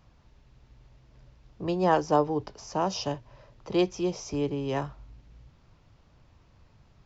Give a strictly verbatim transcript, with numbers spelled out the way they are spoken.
меня зовут саша третья серия